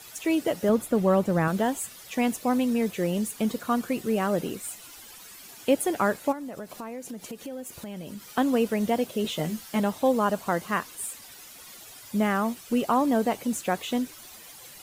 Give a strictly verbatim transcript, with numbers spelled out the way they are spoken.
street that builds the world around us, transforming mere dreams into concrete realities. It's an art form that requires meticulous planning, unwavering dedication, and a whole lot of hard hats. Now, we all know that construction